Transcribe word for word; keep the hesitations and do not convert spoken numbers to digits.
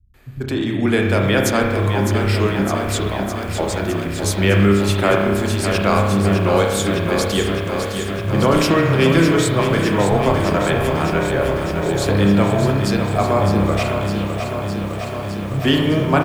Bitte E U-Länder mehr Zeit bekommen, ihre Schulden abzubauen. Außerdem gibt es mehr Möglichkeiten für diese Staaten, erneut zu investieren. Die neuen Schuldenregeln müssen noch mit dem Europaparlament verhandelt werden. Große Änderungen sind aber unwahrscheinlich. Wegen